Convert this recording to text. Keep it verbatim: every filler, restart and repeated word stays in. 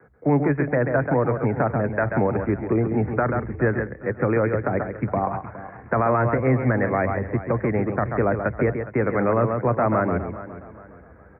kun kysyt meiltä tässä muodossa, niin saat meiltä tässä muodossa juttuja, niin se tarkoitti sieltä, että se oli oikeastaan aika kivaa. Tavallaan se ensimmäinen vaihe. Sitten toki niin tarvitsi laittaa tietokoneen lataamaan, niin